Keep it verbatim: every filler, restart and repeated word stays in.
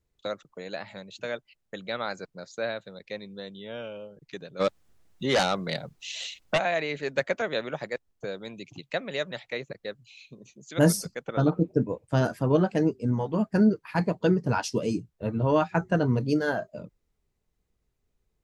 نشتغل في الكليه، لا احنا هنشتغل في الجامعه ذات نفسها في مكان ما يا كده اللي هو ايه يا عم يا عم. فيعني في الدكاتره بيعملوا حاجات من دي كتير. كمل يا ابني حكايتك يا ابني. سيبك من بس الدكاتره فانا اللي كنت ب... ف... فبقول لك يعني الموضوع كان حاجه بقمه العشوائيه، اللي هو حتى لما جينا